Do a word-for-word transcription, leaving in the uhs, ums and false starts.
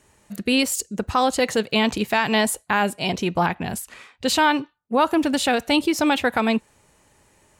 The Beast, the politics of anti-fatness as anti-blackness. Deshaun, welcome to the show. Thank you so much for coming.